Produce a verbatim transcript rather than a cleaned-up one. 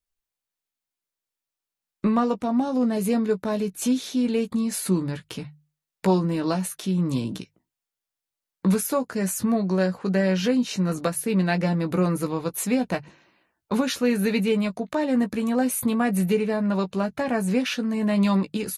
Мало-помалу на землю пали тихие летние сумерки, полные ласки и неги. Высокая, смуглая, худая женщина с босыми ногами бронзового цвета вышла из заведения купалин и принялась снимать с деревянного плота развешанные на нем и